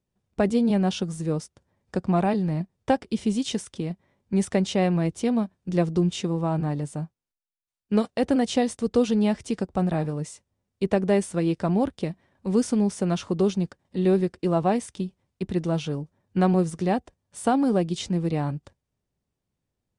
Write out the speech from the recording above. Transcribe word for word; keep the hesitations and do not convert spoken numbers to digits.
Падение наших звезд, как моральные, так и физические, нескончаемая тема для вдумчивого анализа. Но это начальству тоже не ахти как понравилось, и тогда из своей каморки высунулся наш художник Левик Иловайский и предложил, на мой взгляд, самый логичный вариант.